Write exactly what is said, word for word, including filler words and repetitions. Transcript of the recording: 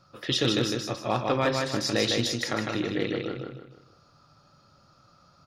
Official list of authorized translations currently available.